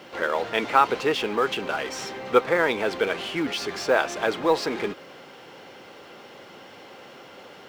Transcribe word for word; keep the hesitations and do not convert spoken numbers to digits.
apparel, and competition merchandise. The pairing has been a huge success as Wilson can